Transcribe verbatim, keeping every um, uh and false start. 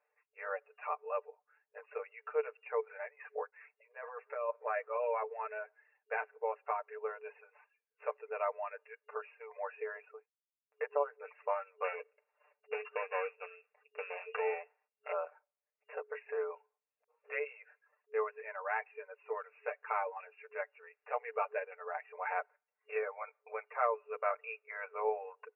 you're at the top level. And so you could have chosen any sport. You never felt like, oh, I want to, basketball is popular, this is something that I want to do, pursue more seriously? It's always been fun, but baseball's always been the main goal uh, to pursue. Dave, there was an interaction that sort of set Kyle on his trajectory. Tell me about that interaction. What happened? Yeah, when when Kyle was about eight years old,